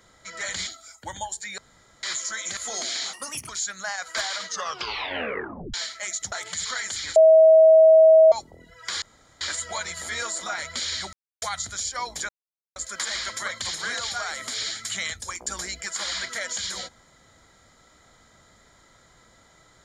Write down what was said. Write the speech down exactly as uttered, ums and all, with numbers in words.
Where most of your street hit full. Police push and laugh at him, trying to H two like he's crazy as oh, that's what he feels like. You watch the show just to take a break from real life. Can't wait till he gets home to catch a new